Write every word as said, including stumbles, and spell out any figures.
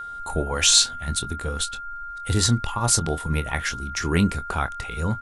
"Course," answered the ghost. "It is impossible for me to actually drink a cocktail.